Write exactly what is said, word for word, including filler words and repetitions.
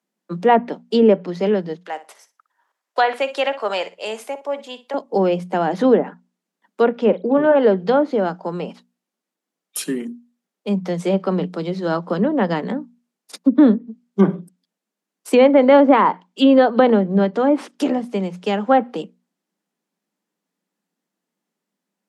un plato y le puse los dos platos. ¿Cuál se quiere comer, este pollito o esta basura? Porque uno de los dos se va a comer. Sí. Entonces se come el pollo sudado con una gana. ¿Sí me entiendes? O sea, y no, bueno, no todo es que los tenés que dar fuerte.